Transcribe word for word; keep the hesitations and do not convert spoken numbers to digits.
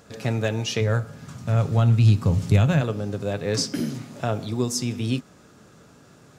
can then share uh, one vehicle. The other element of that is um, you will see vehicles